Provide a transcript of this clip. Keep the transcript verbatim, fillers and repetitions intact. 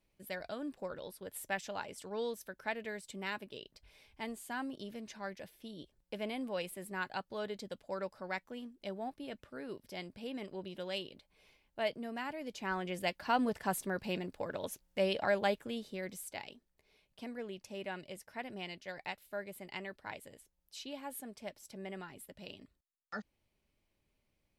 their own portals with specialized rules for creditors to navigate, and some even charge a fee. If an invoice is not uploaded to the portal correctly, it won't be approved and payment will be delayed. But no matter the challenges that come with customer payment portals, they are likely here to stay. Kimberly Tatum is credit manager at Ferguson Enterprises. She has some tips to minimize the pain.